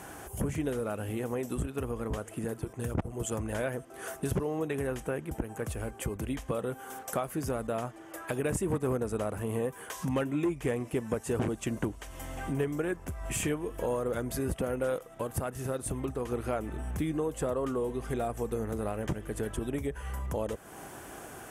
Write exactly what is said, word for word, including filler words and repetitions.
खुशी नज़र आ रही है। वहीं दूसरी तरफ अगर बात की जाए तो एक नया प्रोमो सामने आया है, जिस प्रोमो में देखा जा सकता है कि प्रियंका चहर चौधरी पर काफ़ी ज़्यादा एग्रेसिव होते हुए नज़र आ रहे हैं मंडली गैंग के बचे हुए चिंटू। निमृत, शिव और एमसी स्टैंड और साथ ही साथ सुंबुल तोकर खान, तीनों चारों लोग खिलाफ होते हुए नजर आ रहे हैं प्रियंका चहर चौधरी के। और